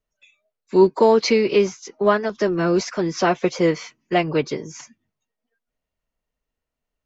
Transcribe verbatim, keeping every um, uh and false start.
Vukotu is one of the most conservative languages.